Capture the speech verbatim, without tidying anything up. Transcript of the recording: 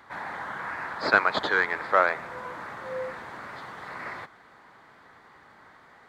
So much toing and froing.